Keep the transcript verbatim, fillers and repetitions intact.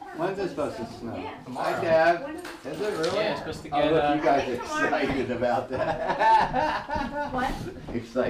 When's it supposed to snow? Yeah. Hi, Deb. Is it really? Yeah, it's supposed to get... Oh, look, uh, you guys are excited about that. What? Excited.